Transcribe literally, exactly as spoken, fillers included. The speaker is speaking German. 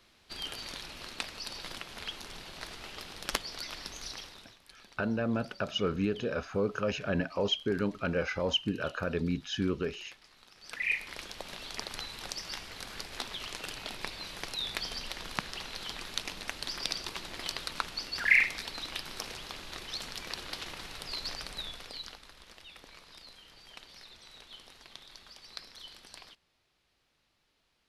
Andermatt absolvierte erfolgreich eine Ausbildung an der Schauspielakademie Zürich.